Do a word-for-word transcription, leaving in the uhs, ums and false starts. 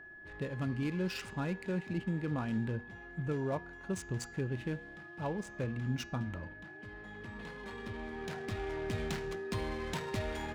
der evangelisch-freikirchlichen Gemeinde The Rock Christuskirche aus Berlin-Spandau.